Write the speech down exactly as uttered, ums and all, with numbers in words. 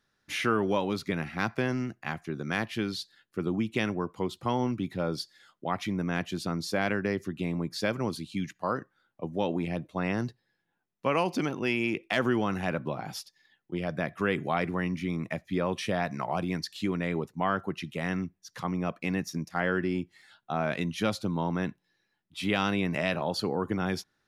sure what was going to happen after the matches for the weekend were postponed, because watching the matches on Saturday for game week seven was a huge part of what we had planned. But ultimately, everyone had a blast. We had that great wide-ranging F P L chat and audience Q and A with Mark, which again is coming up in its entirety uh, in just a moment. Gianni and Ed also organized